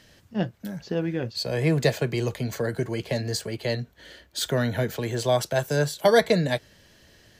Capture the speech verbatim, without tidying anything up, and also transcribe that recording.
Yeah, yeah, so there we go. So he'll definitely be looking for a good weekend this weekend, scoring hopefully his last Bathurst. I reckon